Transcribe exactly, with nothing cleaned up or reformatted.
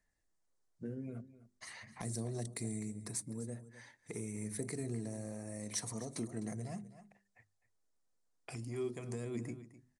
مم. عايز اقول لك إيه، انت اسمه ايه ده؟ إيه، فاكر ال- الشفرات اللي كنا بنعملها؟ ايوه، جامده قوي دي.